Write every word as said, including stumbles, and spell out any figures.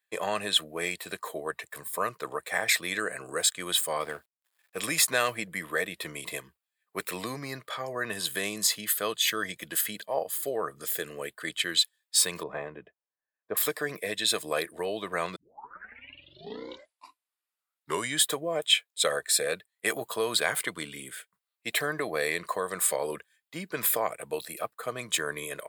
on his way to the court to confront the Rakash leader and rescue his father. At least now he'd be ready to meet him. With the Lumion power in his veins, he felt sure he could defeat all four of the thin white creatures single-handed. The flickering edges of light rolled around the... No use to watch, Zark said. It will close after we leave. He turned away and Corvin followed, deep in thought about the upcoming journey and